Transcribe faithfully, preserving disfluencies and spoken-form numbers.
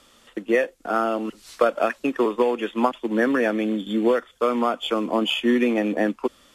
forget. Um, but I think it was all just muscle memory. I mean, you work so much on, on shooting and, and put